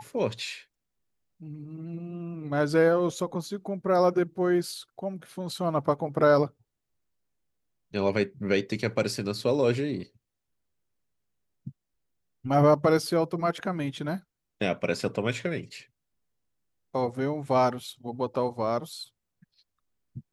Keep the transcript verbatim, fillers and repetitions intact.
forte. Hum, mas aí eu só consigo comprar ela depois. Como que funciona para comprar ela? Ela vai, vai ter que aparecer na sua loja aí. Mas vai aparecer automaticamente, né? É, aparece automaticamente. Ó, veio um Varus. Vou botar o Varus.